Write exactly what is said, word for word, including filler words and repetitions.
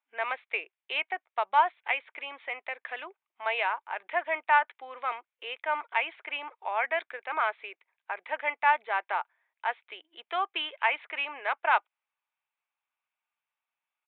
नमस्ते, एतत् पबास् ice cream centre खलु? मया अर्धघण्टात् पूर्वम् एकम् ऐस् क्रीम् आर्डर् कृतम् आसीत्। अर्धघण्टा जाता अस्ति, इतोपि ऐस् क्रीम् न प्राप्तम्।